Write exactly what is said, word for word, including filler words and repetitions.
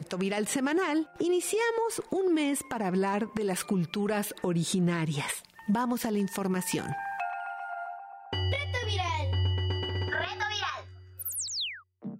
Viral semanal, iniciamos un mes para hablar de las culturas originarias. Vamos a la información. Reto viral. Reto viral.